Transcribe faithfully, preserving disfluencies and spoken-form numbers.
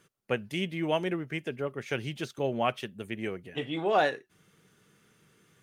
But D, do you want me to repeat the joke, or should he just go and watch it the video again? If you want.